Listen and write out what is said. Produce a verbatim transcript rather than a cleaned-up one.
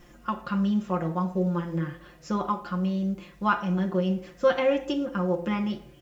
upcoming for the one whole month lah. So upcoming what am I going, so everything I will plan it